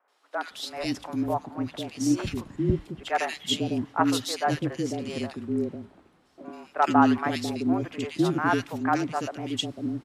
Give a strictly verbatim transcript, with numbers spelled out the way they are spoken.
Portanto, se mete com um foco muito específico de garantir à sociedade brasileira um trabalho mais profundo, direcionado, focado exatamente